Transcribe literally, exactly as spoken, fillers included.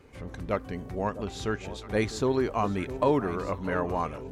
from conducting warrantless searches based solely on the odor of marijuana.